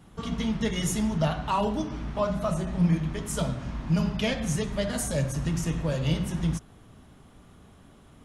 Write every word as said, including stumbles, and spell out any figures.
que tem interesse em mudar algo pode fazer por meio de petição. Não quer dizer que vai dar certo. Você tem que ser coerente, você tem que